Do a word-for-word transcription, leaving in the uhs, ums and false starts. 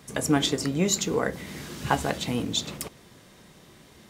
as much as you used to, or has that changed?